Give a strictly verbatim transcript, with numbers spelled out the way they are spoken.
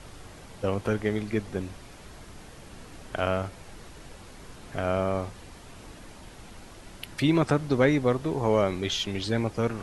ده افاتار جميل جدا. اه. اه. في مطار دبي برضو، هو مش مش زي مطار